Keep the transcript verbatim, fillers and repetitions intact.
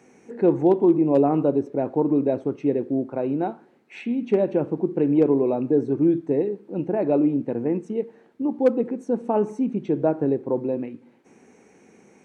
că votul din Olanda despre acordul de asociere cu Ucraina și ceea ce a făcut premierul olandez Rutte, întreaga lui intervenție, nu pot decât să falsifice datele problemei.